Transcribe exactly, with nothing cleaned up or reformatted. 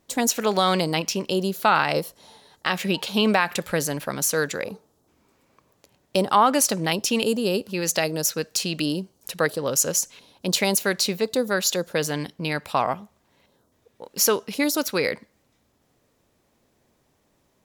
transferred alone in nineteen eighty-five after he came back to prison from a surgery. In August of nineteen eighty-eight, he was diagnosed with T B, tuberculosis, and transferred to Victor Verster Prison near Paarl. So here's what's weird.